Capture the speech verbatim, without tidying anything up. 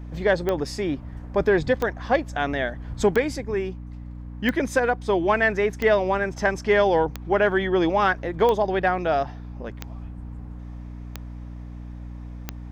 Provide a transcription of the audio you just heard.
if you guys will be able to see, but there's different heights on there. So basically, you can set up so one end's eight scale and one end's ten scale or whatever you really want. It goes all the way down to like